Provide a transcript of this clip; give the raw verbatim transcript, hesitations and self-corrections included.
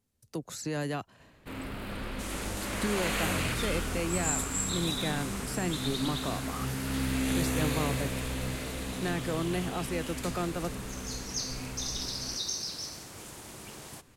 tuksia ja työtä, se ettei jää mihinkään sänkyyn makaamaan. Christian Walbeck, nääkö on ne asiat, jotka kantavat